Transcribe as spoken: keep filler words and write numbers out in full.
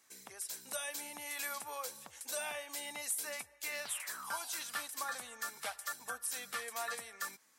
Дай мне любовь, дай мне секс. Хочешь быть Мальвинка, будь себе Мальвинка.